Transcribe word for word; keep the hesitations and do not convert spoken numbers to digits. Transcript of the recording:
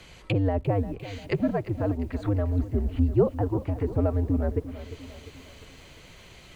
En la calle, es verdad que es algo que suena muy sencillo, algo que hace solamente una vez.